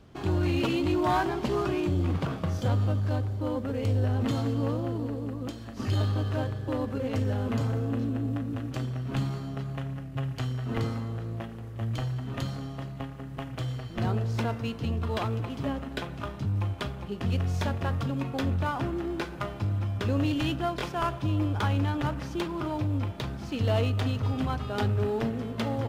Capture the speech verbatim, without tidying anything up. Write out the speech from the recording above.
Ako'y iniwanang ko rin, sapagkat pobre lamang ho, sapagkat pobre lamang. Nang sapitin ko ang edad, higit sa tatlumpung taon, lumiligaw sa akin ay nangagsigurong sila'y di ko matanong.